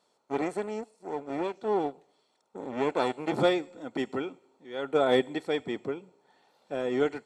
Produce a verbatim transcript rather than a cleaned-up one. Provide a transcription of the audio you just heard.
The reason is uh, we have to we have to identify people. You have to identify people. Uh, you have to